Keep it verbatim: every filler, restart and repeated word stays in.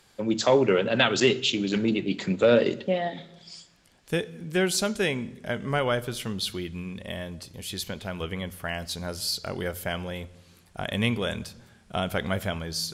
And we told her, and, and that was it. She was immediately converted. Yeah. The, there's something, uh, my wife is from Sweden, and you know, she spent time living in France, and has uh, we have family uh, in England. Uh, in fact, my family's